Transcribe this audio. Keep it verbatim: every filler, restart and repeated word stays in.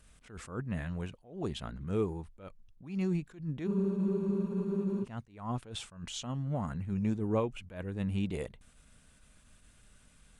Sir Ferdinand was always on the move, but we knew he couldn't do it. Got the office from someone who knew the ropes better than he did.